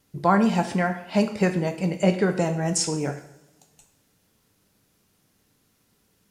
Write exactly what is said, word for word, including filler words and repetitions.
Barney Hefner, Hank Pivnik, and Edgar Van Rensselaer.